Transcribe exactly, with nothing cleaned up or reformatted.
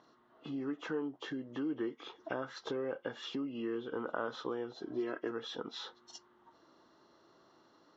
He returned to Duduk after a few years and has lived there ever since.